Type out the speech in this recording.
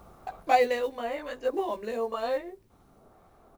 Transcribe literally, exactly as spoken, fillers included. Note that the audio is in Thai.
ไปเร็วไหมมันจะผอมเร็วไหม